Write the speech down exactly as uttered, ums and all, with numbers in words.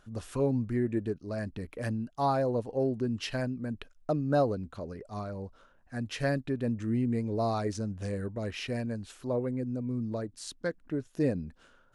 the foam-bearded Atlantic, an isle of old enchantment, a melancholy isle, enchanted and dreaming lies and there by Shannon's flowing in the moonlight, spectre-thin,